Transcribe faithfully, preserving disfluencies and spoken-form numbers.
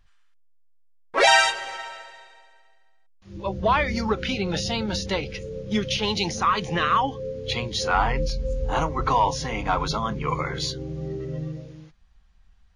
Why are you repeating the same mistake? You're changing sides now? Change sides? I don't recall saying I was on yours.